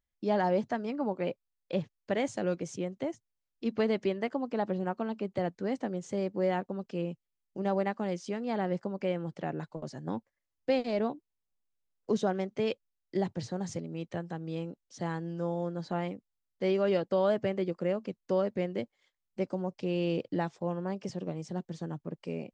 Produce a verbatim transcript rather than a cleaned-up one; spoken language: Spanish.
y a la vez también como que expresa lo que sientes y pues depende como que la persona con la que interactúes también se puede dar como que una buena conexión y a la vez como que demostrar las cosas, ¿no? Pero usualmente las personas se limitan también, o sea, no, no saben, te digo yo, todo depende, yo creo que todo depende de como que la forma en que se organizan las personas, porque